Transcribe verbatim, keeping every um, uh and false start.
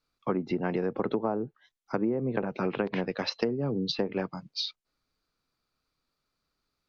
originària de Portugal, havia emigrat al Regne de Castella un segle abans.